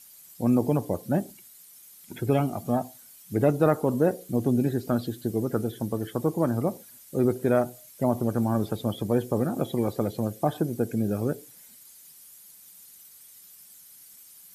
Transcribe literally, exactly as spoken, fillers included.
অন্য কোনো পথ নেই। সুতরাং আপনারা বিদআত যারা করবে, নতুন জিনিস ইসলামের সৃষ্টি করবে, তাদের সম্পর্কে সতর্কবাণী হলো ওই ব্যক্তিরা কিয়ামতের মাঠে মহানবী সাল্লাল্লাহু আলাইহি ওয়াসাল্লামের সুপারিশ পাবে না। রাসূলুল্লাহ সাল্লাল্লাহু আলাইহি ওয়াসাল্লামের পাশে তাদেরকে নিয়ে যাওয়া হবে।